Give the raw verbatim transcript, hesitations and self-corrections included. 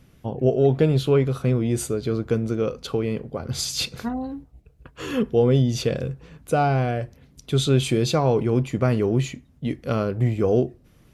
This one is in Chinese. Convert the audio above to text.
哦，我我跟你说一个很有意思的，就是跟这个抽烟有关的事情。嗯我们以前在就是学校有举办游学游呃旅游，